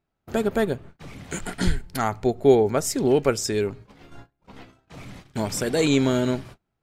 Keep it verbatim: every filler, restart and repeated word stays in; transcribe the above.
Pega, pega. Ah, Poco, vacilou, parceiro. Ó, sai daí, mano.